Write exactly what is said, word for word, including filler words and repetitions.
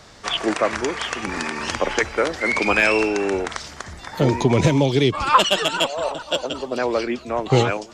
Escoltant-vos, perfecte. Encomaneu... Encomanem el grip. No, encomaneu la grip, no, encomaneu